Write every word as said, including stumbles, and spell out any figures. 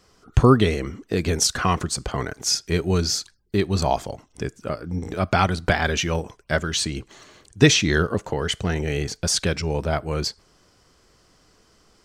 per game against conference opponents. It was it was awful. It, uh, about as bad as you'll ever see. This year, of course, playing a, a schedule that was